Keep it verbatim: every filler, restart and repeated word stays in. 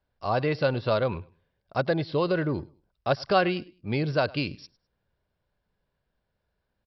ఆదేశానుసారం అతని సోదరుడు అస్కారీ మీర్జాకి